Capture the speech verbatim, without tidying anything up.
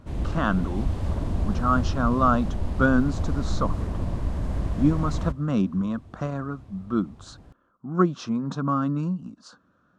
candle, which I shall light, burns to the socket. You must have made me a pair of boots reaching to my knees.